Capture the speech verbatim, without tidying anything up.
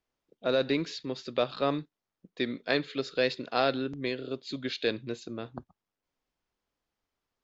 Allerdings musste Bahram dem einflussreichen Adel mehrere Zugeständnisse machen.